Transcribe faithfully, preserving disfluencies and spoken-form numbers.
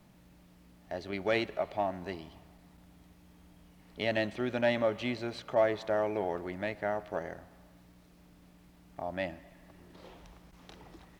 as we wait upon thee. In and through the name of Jesus Christ our Lord, we make our prayer. Amen.